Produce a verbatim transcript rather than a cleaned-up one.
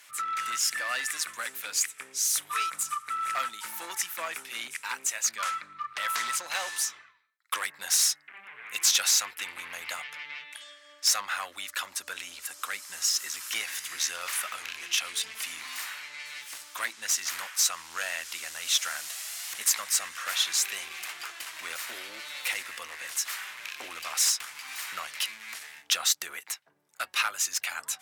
Disguised as breakfast. Sweet. Only forty-five p at Tesco. Every little helps. Greatness. It's just something we made up. Somehow we've come to believe that greatness is a gift reserved for only a chosen few. Greatness is not some rare D N A strand. It's not some precious thing. We're all capable of it. All of us. Nike. Just do it. A Palace's cat.